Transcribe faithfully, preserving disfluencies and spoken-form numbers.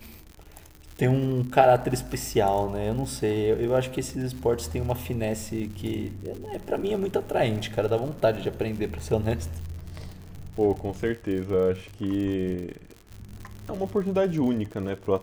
tem um caráter especial, né? Eu não sei, eu, eu acho que esses esportes têm uma finesse que, é, pra mim, é muito atraente, cara. Dá vontade de aprender, pra ser honesto. Pô, com certeza. Acho que é uma oportunidade única, né, pro